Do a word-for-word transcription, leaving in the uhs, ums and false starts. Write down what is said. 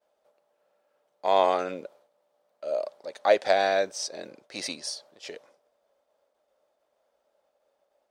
on uh, like iPads and P Cs and shit.